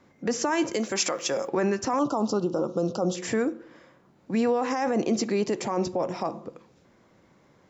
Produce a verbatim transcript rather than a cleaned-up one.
Besides infrastructure, when the town council development comes true, we will have an integrated transport hub.